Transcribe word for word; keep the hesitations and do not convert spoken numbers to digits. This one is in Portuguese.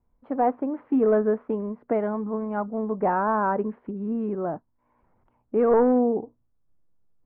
tivessem filas, assim, esperando em algum lugar, em fila. Eu